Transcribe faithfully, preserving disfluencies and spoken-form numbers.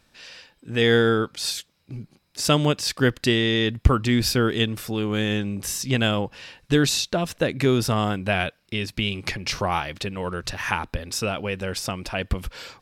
they're somewhat scripted, producer influence, you know, there's stuff that goes on that is being contrived in order to happen. So that way there's some type of